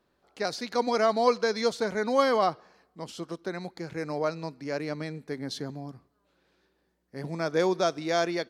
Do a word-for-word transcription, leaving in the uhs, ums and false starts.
que así como el amor de Dios se renueva, nosotros tenemos que renovarnos diariamente en ese amor. Es una deuda diaria